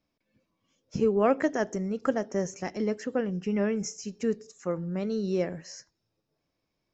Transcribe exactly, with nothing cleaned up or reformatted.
He worked at the Nikola Tesla Electrical Engineering Institute for many years.